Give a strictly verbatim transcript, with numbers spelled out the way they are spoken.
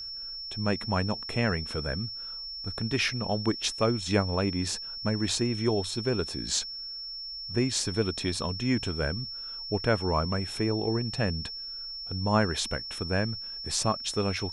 to make my not caring for them the condition on which those young ladies may receive your civilities. These civilities are due to them, whatever I may feel or intend, and my respect for them is such that I shall